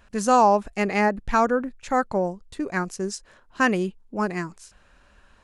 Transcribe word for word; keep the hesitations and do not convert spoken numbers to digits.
Dissolve and add powdered charcoal two ounces, honey one ounce.